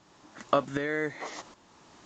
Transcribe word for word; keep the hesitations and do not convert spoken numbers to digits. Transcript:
up there